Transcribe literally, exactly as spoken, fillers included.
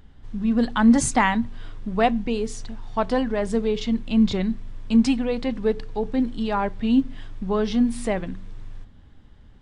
We will understand web-based hotel reservation engine integrated with OpenERP version seven.